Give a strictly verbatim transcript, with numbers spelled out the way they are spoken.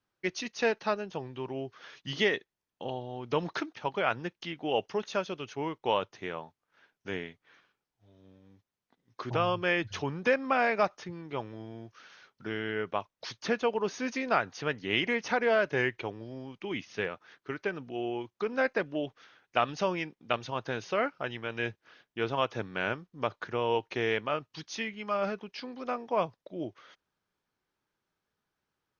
치챗하는 정도로 이게 어, 너무 큰 벽을 안 느끼고 어프로치 하셔도 좋을 것 같아요. 네. 어, 그 어, 다음에 존댓말 같은 경우를 막 구체적으로 쓰지는 않지만 예의를 차려야 될 경우도 있어요. 그럴 때는 뭐 끝날 때 뭐 남성인 남성한테는 썰 아니면은 여성한테는 맴 막 그렇게만 붙이기만 해도 충분한 것 같고